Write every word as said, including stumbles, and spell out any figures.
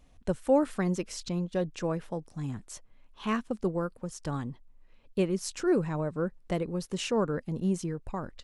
The four friends exchanged a joyful glance. Half of the work was done. It is true, however, that it was the shorter and easier part.